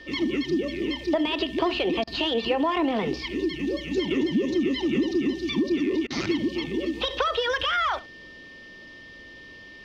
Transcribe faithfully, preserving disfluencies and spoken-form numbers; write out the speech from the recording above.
The magic potion has changed your watermelons. Hey, Pokey, look out!